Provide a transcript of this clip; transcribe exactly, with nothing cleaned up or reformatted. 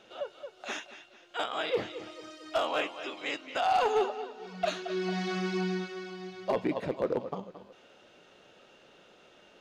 আমায় আমায় তুমি দাও। অপেক্ষা করো মা,